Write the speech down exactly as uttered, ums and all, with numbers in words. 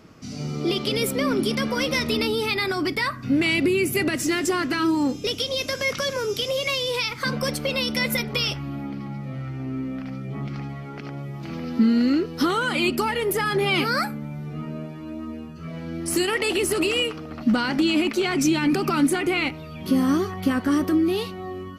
लेकिन इसमें उनकी तो कोई गलती नहीं है ना नोबिता। मैं भी इससे बचना चाहता हूँ। लेकिन ये तो बिल्कुल मुमकिन ही नहीं है, हम कुछ भी नहीं कर सकते। हम्म, हाँ एक और इंसान है। हाँ? सुनो टेकिसुगी, बात ये है कि आज जियान का कॉन्सर्ट है। क्या क्या कहा तुमने?